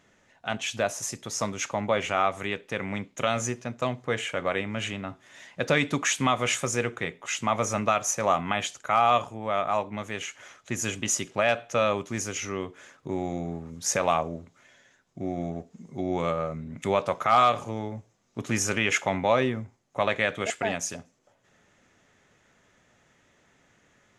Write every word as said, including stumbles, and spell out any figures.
Antes dessa situação dos comboios já haveria de ter muito trânsito, então, pois, agora imagina. Então, e tu costumavas fazer o quê? Costumavas andar, sei lá, mais de carro? A- Alguma vez utilizas bicicleta? Utilizas o, o, sei lá, o, o, o, ah, o autocarro? Utilizarias comboio? Qual é que é a tua experiência?